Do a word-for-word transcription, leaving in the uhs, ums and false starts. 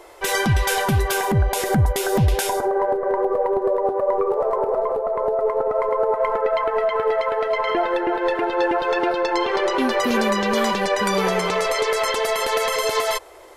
You've been a naughty boy.